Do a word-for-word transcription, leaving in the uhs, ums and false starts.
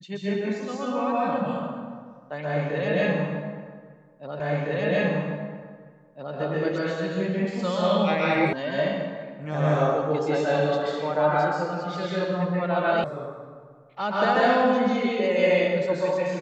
de repercussão agora, mano. Tá entendendo? Ela tá entendendo? Ela teve bastante repercussão, né? Não, porque saiu das temporadas, você não assistiu a temporada. Até onde é, o pessoal pensa